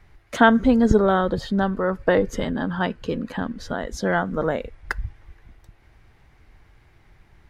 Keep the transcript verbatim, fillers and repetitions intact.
Camping is allowed at a number of boating and hiking campsites around the lake.